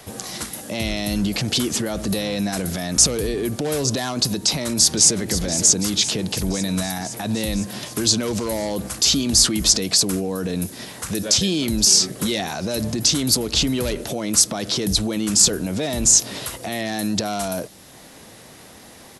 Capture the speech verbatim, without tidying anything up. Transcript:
and you compete throughout the day in that event. So it, it boils down to the ten specific events, and each kid could win in that. And then there's an overall team sweepstakes award, and the teams, yeah, the, the teams will accumulate points by kids winning certain events, and uh,